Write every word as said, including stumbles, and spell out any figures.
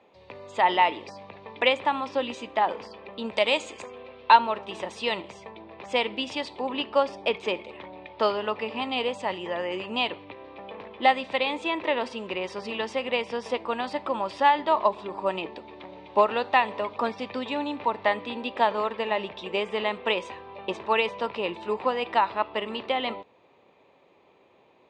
salarios, préstamos solicitados, intereses, amortizaciones, servicios públicos, etcétera. Todo lo que genere salida de dinero. La diferencia entre los ingresos y los egresos se conoce como saldo o flujo neto. Por lo tanto, constituye un importante indicador de la liquidez de la empresa. Es por esto que el flujo de caja permite a la empresa